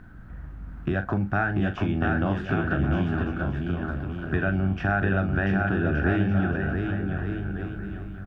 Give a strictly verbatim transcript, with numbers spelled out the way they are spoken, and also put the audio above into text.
e accompagnaci nel nostro cammino per annunciare l'avvento del regno